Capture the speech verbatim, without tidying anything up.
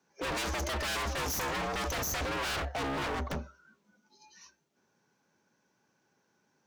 Lo más destacado fue el segundo y tercer lugar en Mónaco.